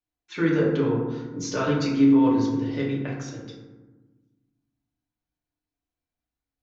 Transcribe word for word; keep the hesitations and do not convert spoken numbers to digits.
through that door and starting to give orders with a heavy accent.